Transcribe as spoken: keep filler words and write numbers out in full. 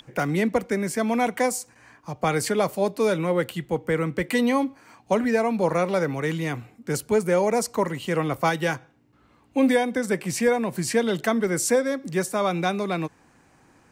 También pertenece a Monarcas. Apareció la foto del nuevo equipo, pero en pequeño olvidaron borrar la de Morelia. Después de horas corrigieron la falla. Un día antes de que hicieran oficial el cambio de sede, ya estaban dando la noticia.